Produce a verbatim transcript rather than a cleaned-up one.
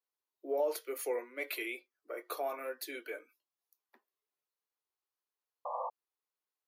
Walt Before Mickey by Conor Dubin.